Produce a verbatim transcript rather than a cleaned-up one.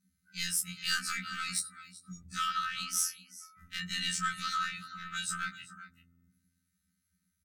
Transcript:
is the Antichrist who dies and then is revived and resurrected.